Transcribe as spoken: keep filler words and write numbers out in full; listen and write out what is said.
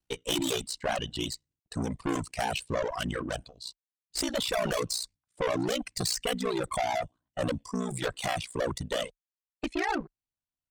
eighty-eight strategies to improve cash flow on your rentals. See the show notes for a link to schedule your call and improve your cash flow today. If you're